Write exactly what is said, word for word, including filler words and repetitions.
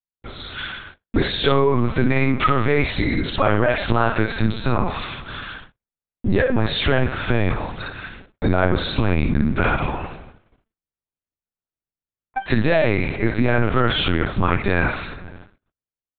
bestowed the name Pervases by Rex Lapis himself. Yet my strength failed, and I was slain in battle. Today is the anniversary of my death.